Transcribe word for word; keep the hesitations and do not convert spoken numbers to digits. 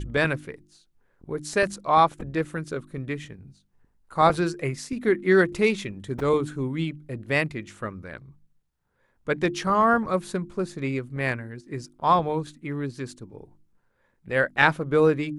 benefits, which sets off the difference of conditions, causes a secret irritation to those who reap advantage from them. But the charm of simplicity of manners is almost irresistible. Their affability